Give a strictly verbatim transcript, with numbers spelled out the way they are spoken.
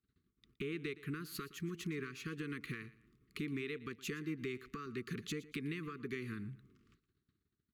ਇਹ ਦੇਖਣਾ ਸੱਚਮੁੱਚ ਨਿਰਾਸ਼ਾਜਨਕ ਹੈ ਕਿ ਮੇਰੇ ਬੱਚਿਆਂ ਦੀ ਦੇਖਭਾਲ ਦੇ ਖਰਚੇ ਕਿੰਨੇ ਵੱਧ ਗਏ ਹਨ।